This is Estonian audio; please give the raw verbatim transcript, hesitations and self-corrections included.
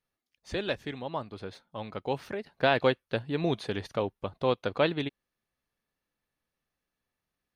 Selle firma omanduses on ka kohvreid, käekotte ja muud sellist kaupa tootev Galvi liik...